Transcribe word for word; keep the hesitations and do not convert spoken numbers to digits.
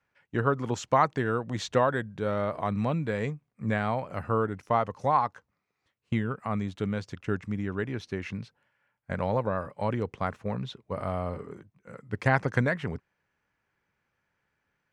You heard a little spot there. We started uh, on Monday, now heard at five o'clock here on these domestic church media radio stations and all of our audio platforms, uh, the Catholic Connection with